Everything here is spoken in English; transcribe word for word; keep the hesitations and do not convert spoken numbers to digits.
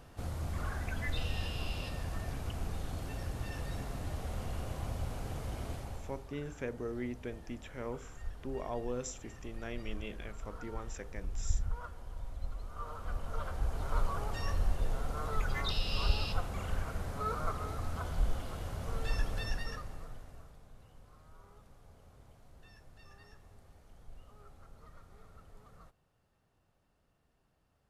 fourteen February twenty twelve, two hours fifty-nine minutes and forty-one seconds.